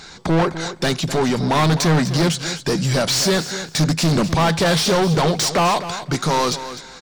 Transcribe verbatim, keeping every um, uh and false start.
support. Thank you for your monetary gifts that you have sent to the Kingdom Podcast Show. Don't stop, because